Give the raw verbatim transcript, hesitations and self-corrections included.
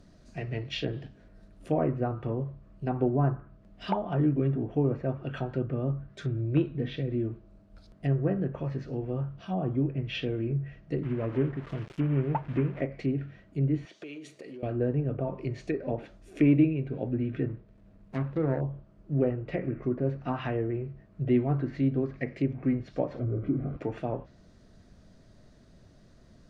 I mentioned. For example, number one, how are you going to hold yourself accountable to meet the schedule? And when the course is over, how are you ensuring that you are going to continue being active in this space that you are learning about instead of fading into oblivion? After all, when tech recruiters are hiring, they want to see those active green spots on your GitHub profile.